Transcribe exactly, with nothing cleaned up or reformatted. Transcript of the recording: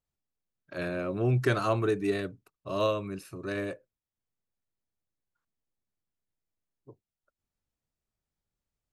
آه ممكن عمرو دياب. اه من الفراق.